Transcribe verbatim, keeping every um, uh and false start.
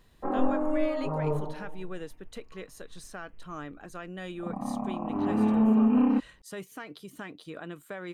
Now, we're really grateful to have you with us, particularly at such a sad time, as I know you're extremely close to your father. So thank you, thank you, and a very